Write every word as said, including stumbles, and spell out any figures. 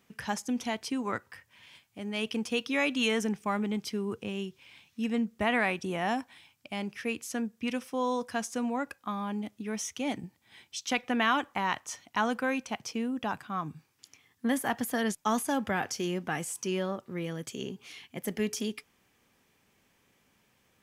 custom tattoo work, and they can take your ideas and form it into a even better idea and create some beautiful custom work on your skin. You should check them out at allegory tattoo dot com. This episode is also brought to you by Steel Realty. It's a boutique